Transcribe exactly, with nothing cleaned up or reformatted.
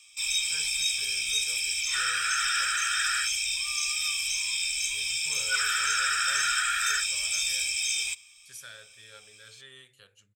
Ça a été aménagé, qu'il y a du